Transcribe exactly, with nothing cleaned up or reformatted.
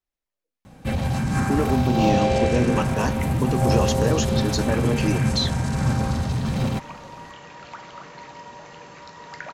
Una companyia amb poder de mercat pot apujar els preus sense perdre clients.